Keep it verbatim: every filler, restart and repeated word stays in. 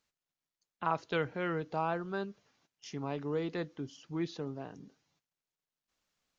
After her retirement, she migrated to Switzerland.